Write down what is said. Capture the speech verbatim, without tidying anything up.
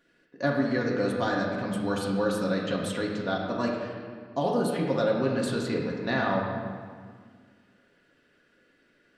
Every year that goes by, that becomes worse and worse that I jump straight to that. But like all those people that I wouldn't associate with now,